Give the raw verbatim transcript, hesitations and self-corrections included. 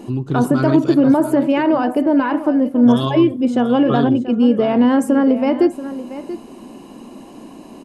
ممكن اصل اسمع انت اغاني في كنت في اي مصر. المصيف يعني، واكيد انا عارفه ان في المصايف اه بيشغلوا الاغاني كويس. الجديده. يعني انا السنه اللي فاتت